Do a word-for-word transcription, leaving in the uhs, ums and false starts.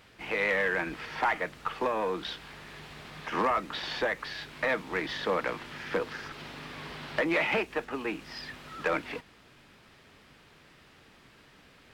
Hair and faggot clothes, drugs, sex, every sort of filth. And you hate the police, don't you?